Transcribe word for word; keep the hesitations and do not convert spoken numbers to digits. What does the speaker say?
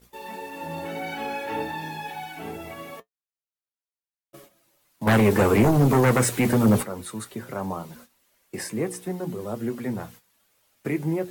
Мария Гавриловна была воспитана на французских романах и, следственно, была влюблена. Предмет